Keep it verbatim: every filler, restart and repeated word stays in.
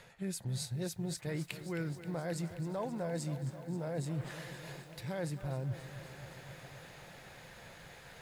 Isthmus, Isthmus cake with marzipan, no marzipan, marzipan, marzipan.